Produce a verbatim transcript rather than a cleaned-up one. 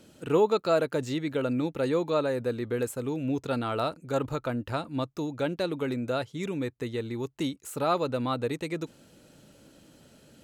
ರೋಗಕಾರಕ ಜೀವಿಗಳನ್ನು ಪ್ರಯೋಗಾಲಯದಲ್ಲಿ ಬೆಳೆಸಲು ಮೂತ್ರನಾಳ, ಗರ್ಭಕಂಠ ಮತ್ತು ಗಂಟಲುಗಳಿಂದ ಹೀರುಮೆತ್ತೆಯಲ್ಲಿ ಒತ್ತಿ ಸ್ರಾವದ ಮಾದರಿ ತೆಗೆದುಕೊಳ್ಳಲಾಗುತ್ತದೆ.